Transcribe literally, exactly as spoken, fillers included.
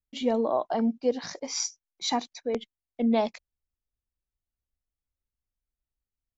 o ymgyrch y Siartwyr Uned.